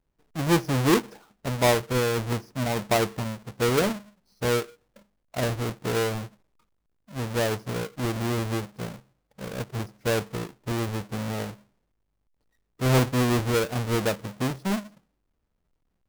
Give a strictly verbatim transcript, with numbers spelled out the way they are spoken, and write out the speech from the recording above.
this is it about uh, this small Python tutorial. So I hope uh, you guys uh, will use it, uh, or at least try to, to use it in, uh, to help you with your Android applications.